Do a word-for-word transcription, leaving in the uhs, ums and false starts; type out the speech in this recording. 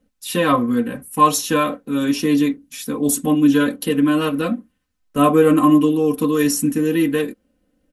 şey abi böyle Farsça, e, şeyce işte Osmanlıca kelimelerden daha böyle hani Anadolu Orta Doğu esintileriyle